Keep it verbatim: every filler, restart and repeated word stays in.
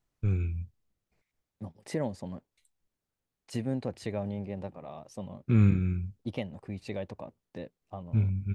うん。まあ、もちろんその自分とは違う人間だから、そのうん。意見の食い違いとかって、あうん。うの、